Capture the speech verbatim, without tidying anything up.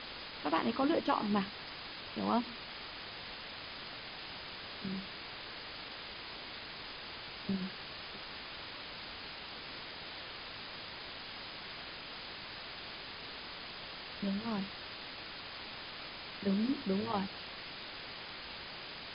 Các bạn ấy có lựa chọn mà, hiểu không? Ừ. Ừ. Đúng rồi. Đúng, đúng rồi.